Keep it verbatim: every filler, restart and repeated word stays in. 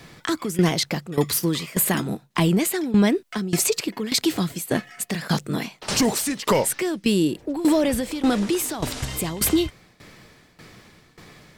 Ако знаеш как ме обслужиха само. А и не само мен, ами всички колежки в офиса. Страхотно е. Чух всичко! Скъпи, говоря за фирма BeSoft. Цялостни